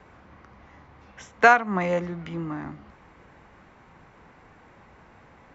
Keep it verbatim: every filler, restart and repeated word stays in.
star моя любимая